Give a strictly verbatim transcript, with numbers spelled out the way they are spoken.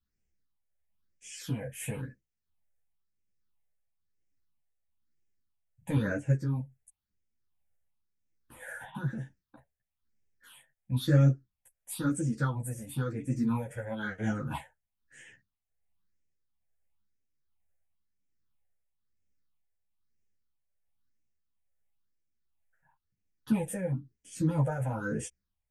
是是，对呀，他就你需要需要自己照顾自己，需要给自己弄得漂漂亮亮的。对，这个是没有办法的。